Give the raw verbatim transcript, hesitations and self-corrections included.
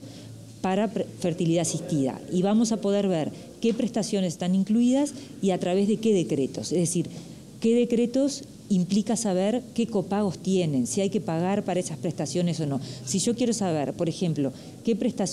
para fertilidad asistida y vamos a poder ver qué prestaciones están incluidas y a través de qué decretos. Es decir, qué decretos implica saber qué copagos tienen, si hay que pagar para esas prestaciones o no. Si yo quiero saber, por ejemplo, qué prestaciones